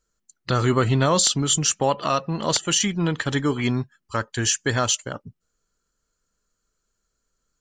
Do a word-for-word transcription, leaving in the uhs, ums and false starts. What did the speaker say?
Darüber hinaus müssen Sportarten aus verschiedenen Kategorien praktisch beherrscht werden.